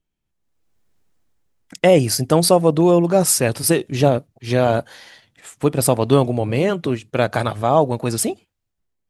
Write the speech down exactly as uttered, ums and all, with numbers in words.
É isso. Então Salvador é o lugar certo. Você já já foi pra Salvador em algum momento, pra carnaval, alguma coisa assim?